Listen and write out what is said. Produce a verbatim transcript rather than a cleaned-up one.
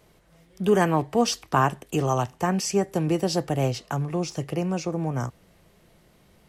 Durant el postpart i la lactància també desapareix amb l'ús de cremes hormonals.